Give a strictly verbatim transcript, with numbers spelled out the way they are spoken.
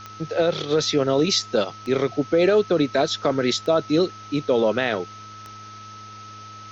és racionalista i recupera autoritats com Aristòtil i Ptolemeu.